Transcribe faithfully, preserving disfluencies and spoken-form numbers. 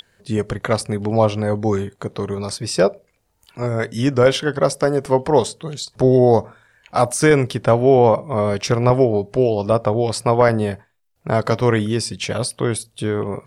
те прекрасные бумажные обои, которые у нас висят. И дальше как раз станет вопрос, то есть по оценке того чернового пола, да, того основания, который есть сейчас, то есть